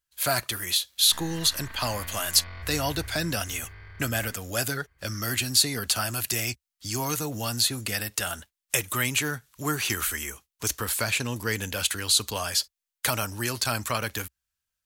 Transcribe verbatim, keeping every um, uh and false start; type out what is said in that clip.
Factories, schools, and power plants, they all depend on you. No matter the weather, emergency, or time of day, you're the ones who get it done. At Grainger, we're here for you with professional-grade industrial supplies. Count on real-time product of